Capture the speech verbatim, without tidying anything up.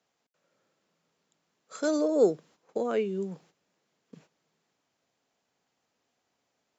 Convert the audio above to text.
Hello, who are you?